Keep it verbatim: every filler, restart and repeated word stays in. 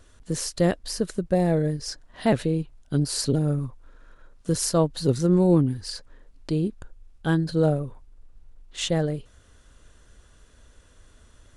The steps of the bearers, heavy and slow, the sobs of the mourners, deep and low. Shelley.